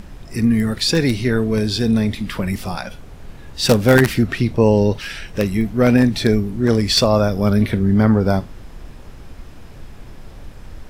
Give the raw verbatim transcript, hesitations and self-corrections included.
in New York City here was in nineteen twenty-five. So very few people that you run into really saw that one and can remember that.